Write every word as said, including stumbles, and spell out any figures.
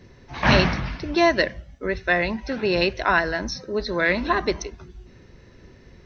eight together, referring to the eight islands which were inhabited.